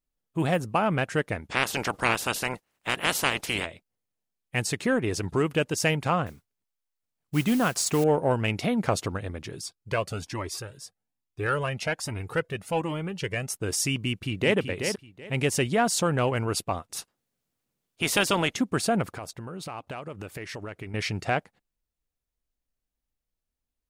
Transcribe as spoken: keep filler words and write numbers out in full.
who heads biometric and passenger processing at S I T A, and security is improved at the same time. We do not store or maintain customer images, Delta's Joyce says. The airline checks an encrypted photo image against the C B P database and gets a yes or no in response. He says only two percent of customers opt out of the facial recognition tech,